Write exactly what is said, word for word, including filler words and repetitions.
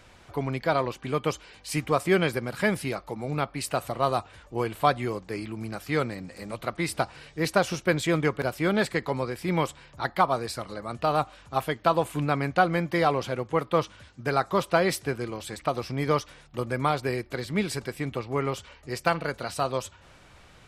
comunicar a los pilotos situaciones de emergencia como una pista cerrada o el fallo de iluminación en, en otra pista. Esta suspensión de operaciones, que como decimos acaba de ser levantada, ha afectado fundamentalmente a los aeropuertos de la costa este de los Estados Unidos, donde más de tres mil setecientos vuelos están retrasados